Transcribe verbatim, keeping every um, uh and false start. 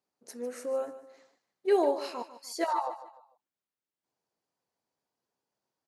怎么说，又好笑